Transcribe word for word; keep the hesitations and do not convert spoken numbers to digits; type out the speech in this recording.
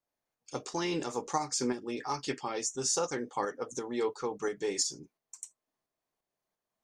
A plain of approximately occupies the southern part of the Rio Cobre basin.